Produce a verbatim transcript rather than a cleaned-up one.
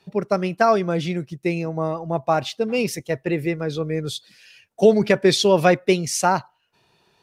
comportamental, imagino que tenha uma, uma parte também, você quer prever mais ou menos como que a pessoa vai pensar